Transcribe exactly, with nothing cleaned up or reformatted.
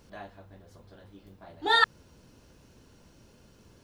ได้ครับงั้นเดี๋ยวส่งเจ้าหน้าที่ขึ้นไปนะเมื่อ